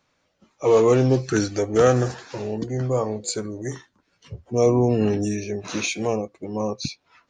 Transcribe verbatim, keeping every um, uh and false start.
Aba barimo Perezida Bwana Bangumbin Mbangutse Louis n'uwari umwungirije Mukeshimana Clémence.